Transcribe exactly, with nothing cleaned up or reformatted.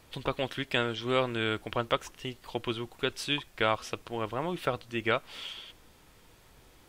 tourne pas contre lui, qu'un joueur ne comprenne pas que cette technique repose beaucoup là-dessus, car ça pourrait vraiment lui faire du dégât.